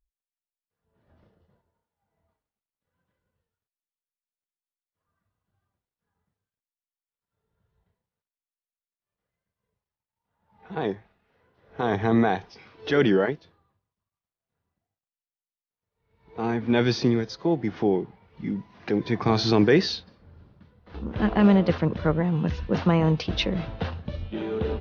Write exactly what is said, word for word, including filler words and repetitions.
Hi. Hi, I'm Matt. Jody, right? I've never seen you at school before. You don't take classes on bass? I'm in a different program with, with my own teacher.